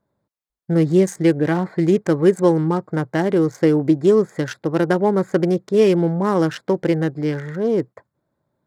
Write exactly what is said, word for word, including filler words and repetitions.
Но если граф Лито вызвал маг-нотариуса и убедился, что в родовом особняке ему мало что принадлежит...